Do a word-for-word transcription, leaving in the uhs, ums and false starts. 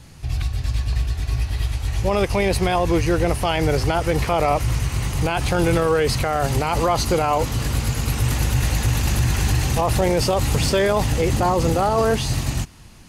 One of the cleanest Malibus you're going to find that has not been cut up, not turned into a race car, not rusted out. Offering this up for sale, eight thousand dollars.